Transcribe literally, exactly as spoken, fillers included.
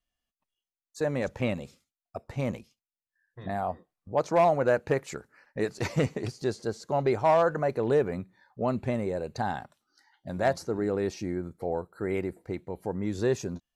Send me a penny, a penny. Hmm. Now, what's wrong with that picture? It's it's just it's going to be hard to make a living one penny at a time, and that's the real issue for creative people, for musicians.